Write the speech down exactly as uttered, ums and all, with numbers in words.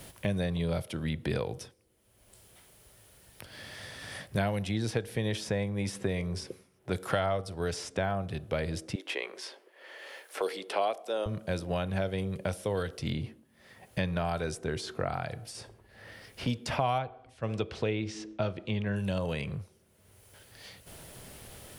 and then you have to rebuild. Now, when Jesus had finished saying these things, the crowds were astounded by his teachings, for he taught them as one having authority and not as their scribes. He taught from the place of inner knowing.